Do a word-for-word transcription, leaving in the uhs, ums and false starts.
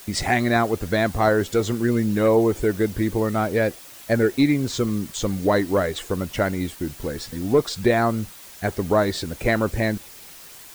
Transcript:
He's hanging out with the vampires, doesn't really know if they're good people or not yet. And they're eating some, some white rice from a Chinese food place. And he looks down at the rice, and the camera pans